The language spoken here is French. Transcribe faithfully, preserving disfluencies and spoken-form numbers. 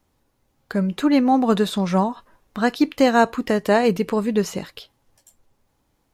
Comme tous les membres de son genre, Brachyptera putata est dépourvu de cerque.